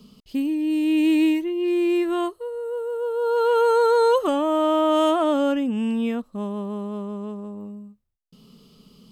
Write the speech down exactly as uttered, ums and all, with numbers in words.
길이 어린여